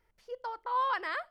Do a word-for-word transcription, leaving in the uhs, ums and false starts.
พี่โตโต้นะ